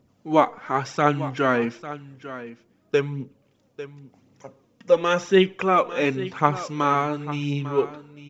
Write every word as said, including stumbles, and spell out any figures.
Wak Hassan Drive, Tem- Temasek Club and Tasmania Road.